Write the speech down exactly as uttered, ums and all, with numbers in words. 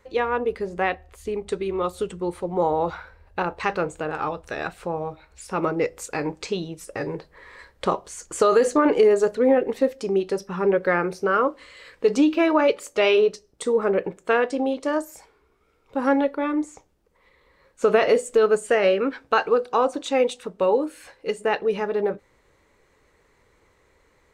yarn because that seemed to be more suitable for more uh, patterns that are out there for summer knits and tees and tops. So this one is a three hundred fifty meters per one hundred grams now. The D K weight stayed two hundred thirty meters per one hundred grams. So that is still the same, but what also changed for both is that we have it in a